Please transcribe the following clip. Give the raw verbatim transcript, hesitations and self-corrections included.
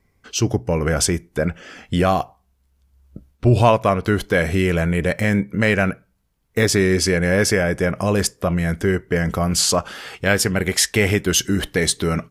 sukupolvia sitten, ja puhaltaa nyt yhteen hiilen niiden en, meidän esi-isien ja esiäitien alistamien tyyppien kanssa, ja esimerkiksi kehitysyhteistyön